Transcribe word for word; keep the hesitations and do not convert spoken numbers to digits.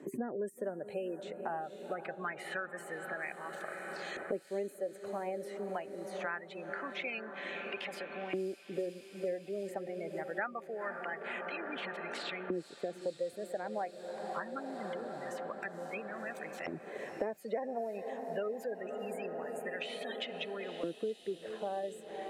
It's not listed on the page, uh, like of my services that I offer. Like for instance, clients who might need strategy and coaching because they're going, they're, they're doing something they've never done before, but they already have an extremely successful business, and I'm like, why am I even doing this? I mean, they know everything. That's generally, those are the easy ones that are such a joy to work with because